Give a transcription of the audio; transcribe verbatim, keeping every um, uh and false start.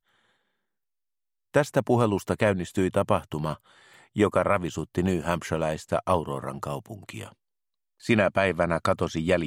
Tästä puhelusta käynnistyi tapahtuma, joka ravisutti New Hampshireläistä Auroran kaupunkia. Sinä päivänä katosi jäljellä